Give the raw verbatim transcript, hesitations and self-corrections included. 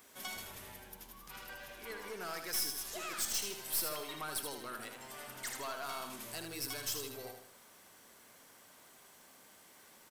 you, you know, I guess it's, it's cheap, so you might as well learn it. But um, enemies eventually will